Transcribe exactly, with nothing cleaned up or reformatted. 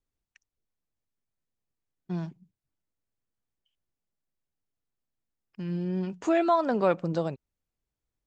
응. 음, 풀 먹는 걸 본 적은 있어.